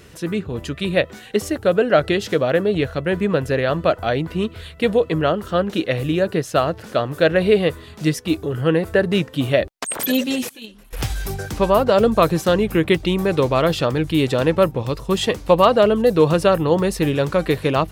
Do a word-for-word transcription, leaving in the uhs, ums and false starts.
से भी हो चुकी है। इससे कबल राकेश के बारे में ये खबरें भी मंजरेआम पर आई थीं कि वो इमरान खान की अहलिया के साथ काम कर रहे हैं, जिसकी उन्होंने तरदीद की है। फवाद आलम पाकिस्तानी क्रिकेट टीम में दोबारा शामिल किए जाने पर बहुत खुश हैं। फवाद आलम ने दो हज़ार नौ में श्रीलंका के खिलाफ